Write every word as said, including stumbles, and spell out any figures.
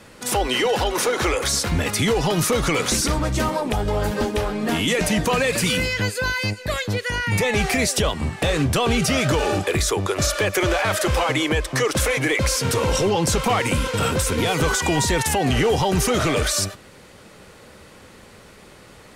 Van Johan Veukelers. Met Johan Veukelers. Jetty Paletti. Danny Christian. En Donny Diego. Er is ook een spetterende afterparty met Kurt Frederiks. De Hollandse Party. Het verjaardagsconcert van Johan Veukelers.